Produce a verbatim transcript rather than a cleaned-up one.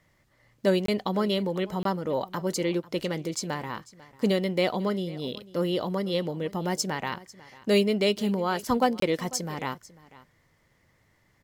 너희는 어머니의 몸을 범함으로 아버지를 욕되게 만들지 마라. 그녀는 내 어머니이니 너희 어머니의 몸을 범하지 마라. 너희는 내 계모와 성관계를 갖지 마라.